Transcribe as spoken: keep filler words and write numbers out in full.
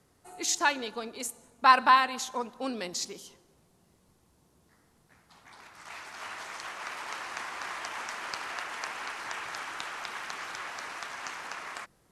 Steinigung ist barbarisch und unmenschlich.